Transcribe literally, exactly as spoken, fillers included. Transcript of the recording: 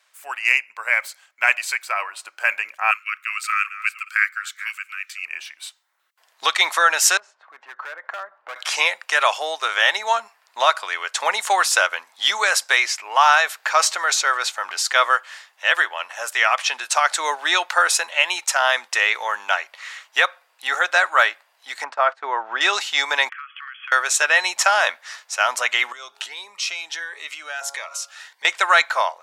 forty-eight and perhaps ninety-six hours, depending on what goes on with the Packers' covid nineteen issues. Looking for an assist with your credit card, but can't get a hold of anyone? Luckily, with twenty-four seven U S-based live customer service from Discover, everyone has the option to talk to a real person anytime, day or night. Yep, you heard that right. You can talk to a real human in customer service at any time. Sounds like a real game changer if you ask us. Make the right call.